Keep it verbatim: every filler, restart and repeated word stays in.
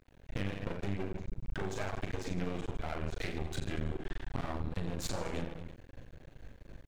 and but David goes out because he knows what God is able to do. Um, and then so again,